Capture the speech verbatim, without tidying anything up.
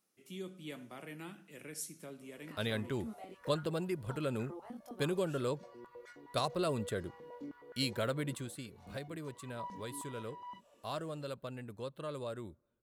అని అంటూ కొంతమంది భటులను పెనుగొండలో కాపలా ఉంచాడు. ఈ గడబిడి చూసి భయపడి వచ్చిన వైశ్యులలో ఆరు వందల పన్నెండు గోత్రాల వారు